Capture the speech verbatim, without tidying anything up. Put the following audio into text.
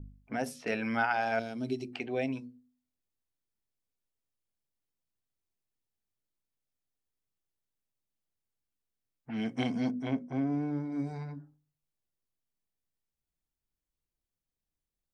مثل مع ماجد الكدواني.